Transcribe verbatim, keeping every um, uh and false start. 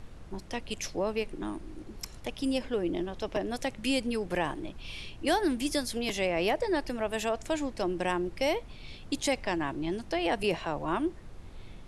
No taki człowiek, no taki niechlujny, no to powiem, no tak biednie ubrany. I on, widząc mnie, że ja jadę na tym rowerze, otworzył tą bramkę i czeka na mnie. No to ja wjechałam